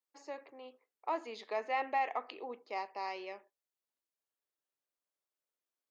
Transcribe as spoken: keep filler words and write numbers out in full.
szökni, az is gazember, aki útját állja.